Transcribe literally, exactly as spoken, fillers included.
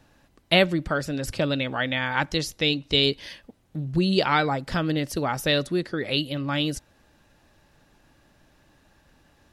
every person is killing it right now. I just think that we are like coming into ourselves. We're creating lanes.